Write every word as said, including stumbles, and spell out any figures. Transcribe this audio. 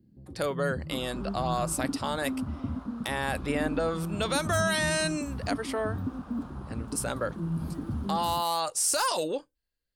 October, and uh, Cytonic at the end of November, and Evershore end of December. Uh, so